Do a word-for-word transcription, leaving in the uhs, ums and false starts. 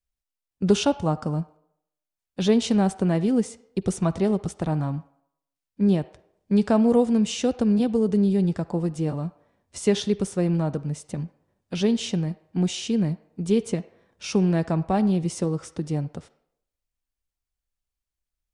Душа плакала. Женщина остановилась и посмотрела по сторонам. Нет, никому ровным счетом не было до нее никакого дела. Все шли по своим надобностям. Женщины, мужчины, дети, шумная компания веселых студентов.